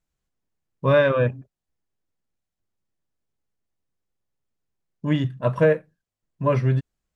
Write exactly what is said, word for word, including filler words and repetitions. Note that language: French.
Ouais, ouais. Oui, après, moi je me dis.